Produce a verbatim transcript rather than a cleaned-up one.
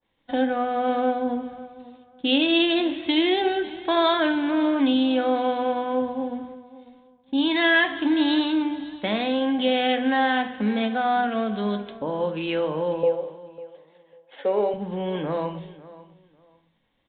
che sul formunio kinek mint tengernek megaradott havja, sok vonak